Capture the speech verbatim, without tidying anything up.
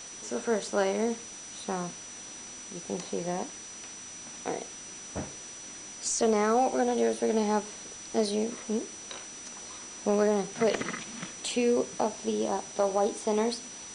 It's the first layer, so you can see that. Alright. So now what we're going to do is we're going to have, as you, well, we're going to put two of the, uh, the white centers